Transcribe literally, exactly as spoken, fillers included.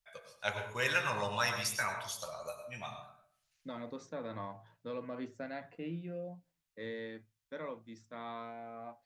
Ecco, quella non l'ho mai vista in autostrada, mi manca. No, in autostrada no, non l'ho mai vista neanche io, eh, però l'ho vista